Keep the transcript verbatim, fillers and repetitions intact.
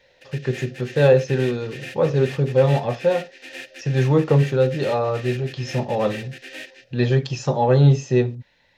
Le truc que tu peux faire et c'est le ouais, c'est le truc vraiment à faire, c'est de jouer, comme tu l'as dit, à des jeux qui sont en ligne. Les jeux qui sont en ligne, c'est